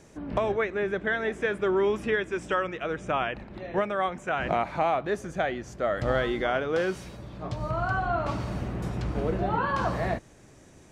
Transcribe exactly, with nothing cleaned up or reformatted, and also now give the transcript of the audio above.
Oh wait, Liz, apparently it says the rules here, it says start on the other side. Yeah. We're on the wrong side. Aha, this is how you start. All right, you got it, Liz? Whoa. What is Whoa. That?